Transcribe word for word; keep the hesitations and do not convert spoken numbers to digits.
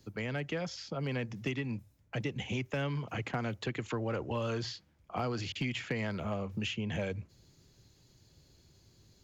the band, I guess. I mean, I, they didn't. I didn't hate them. I kind of took it for what it was. I was a huge fan of Machine Head.